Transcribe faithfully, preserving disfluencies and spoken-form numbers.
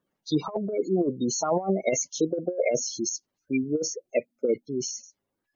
He hoped that he would be someone as capable as his previous apprentice.